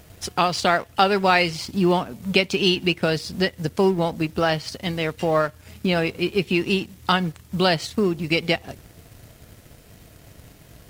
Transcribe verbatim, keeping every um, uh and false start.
I'll start. Otherwise, you won't get to eat because the, the food won't be blessed, and therefore, you know, if you eat unblessed food, you get. De-